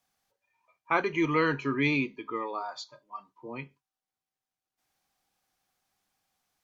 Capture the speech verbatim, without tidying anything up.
How did you learn to read? The girl asked at one point.